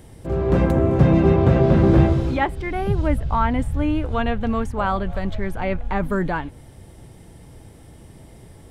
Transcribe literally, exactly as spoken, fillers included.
Yesterday was honestly one of the most wild adventures I have ever done.